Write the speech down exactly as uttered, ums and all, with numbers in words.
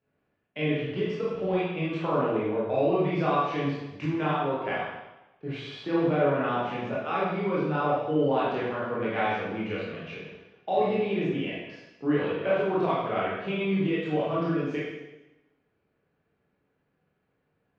And if you get to the point internally where all of these options do not work out, there's still veteran options that I view as not a whole lot different from the guys that we just mentioned. All you need is the innings. Really, that's what we're talking about here. Can you get to one hundred six